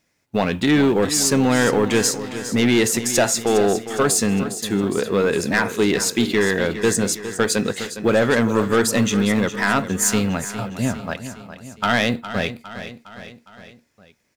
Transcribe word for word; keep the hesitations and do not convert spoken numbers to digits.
want to do, or similar, or just maybe a successful person, to whether it's an athlete, a speaker, a business person, like whatever, and reverse engineering their path and seeing like, oh damn, like, all right, like,